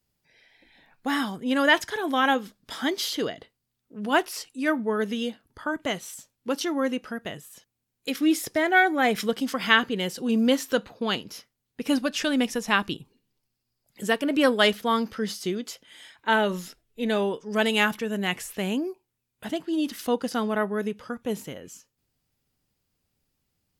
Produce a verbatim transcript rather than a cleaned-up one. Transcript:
Wow, you know, that's got a lot of punch to it. What's your worthy purpose? What's your worthy purpose? If we spend our life looking for happiness, we miss the point, because what truly makes us happy? Is that going to be a lifelong pursuit of, you know, running after the next thing? I think we need to focus on what our worthy purpose is.